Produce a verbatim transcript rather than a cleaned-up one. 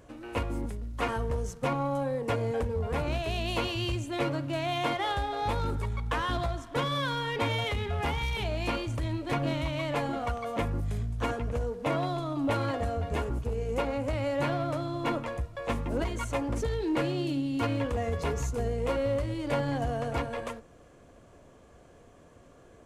I was born and raised in the ghetto. I was born and raised in the ghetto. I'm the woman of the ghetto. Listen to me, legislator.